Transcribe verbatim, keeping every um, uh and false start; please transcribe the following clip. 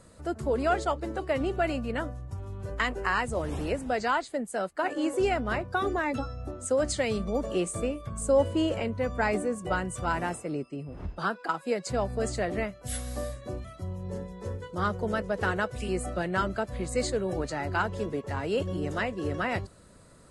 तो थोड़ी और शॉपिंग तो करनी पड़ेगी ना। And as always Bajaj Finserv का इजी ई एम आई काम आएगा। सोच रही हूँ इससे सोफी एंटरप्राइजेस बांसवाड़ा से लेती हूँ, वहाँ काफी अच्छे ऑफर्स चल रहे हैं। माँ को मत बताना प्लीज, वरना उनका फिर से शुरू हो जाएगा कि बेटा ये ई एम आई वी एम आई